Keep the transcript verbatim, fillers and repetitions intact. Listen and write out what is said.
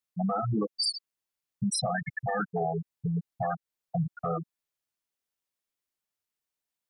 A man looks inside a car door in the park on the curb.